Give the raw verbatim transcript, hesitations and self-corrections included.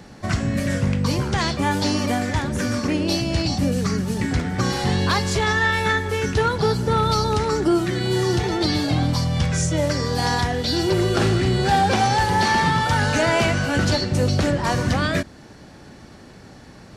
Lima kali dalam seminggu, acara yang ditunggu-tunggu selalu. Gaya kocak tukul arwah